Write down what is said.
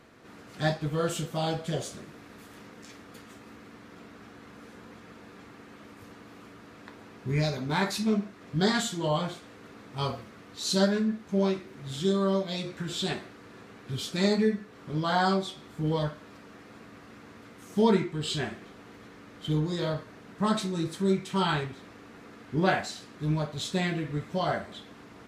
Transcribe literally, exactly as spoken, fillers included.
at Diversified Testing. We had a maximum mass loss of seven point zero eight percent. The standard allows for forty percent. So we are approximately three times less than what the standard requires.